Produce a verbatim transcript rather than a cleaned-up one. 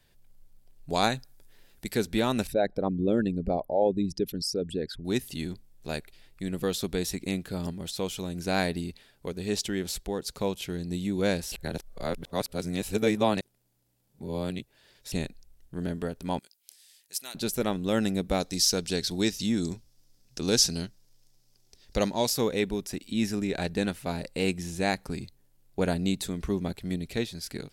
Why? Because beyond the fact that I'm learning about all these different subjects with you, like universal basic income or social anxiety or the history of sports culture in the U S, I can't remember at the moment. It's not just that I'm learning about these subjects with you, the listener, but I'm also able to easily identify exactly what I need to improve my communication skills.